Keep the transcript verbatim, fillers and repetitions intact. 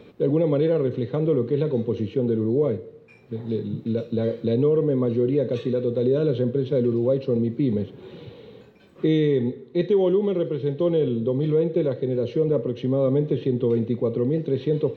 de alguna manera reflejando lo que es la composición del Uruguay. La, la, la enorme mayoría, casi la totalidad de las empresas del Uruguay son MIPYMES. Eh, este volumen representó en el dos mil veinte la generación de aproximadamente ciento veinticuatro mil trescientos